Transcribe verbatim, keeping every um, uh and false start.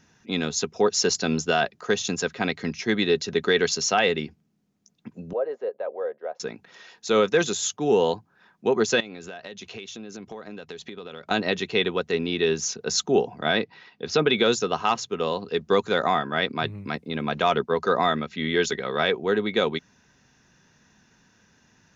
you know, support systems that Christians have kind of contributed to the greater society, what is it that we're addressing? So if there's a school, what we're saying is that education is important, that there's people that are uneducated. What they need is a school, right? If somebody goes to the hospital, it broke their arm, right? My, mm-hmm. my, you know, my daughter broke her arm a few years ago, right? Where do we go? We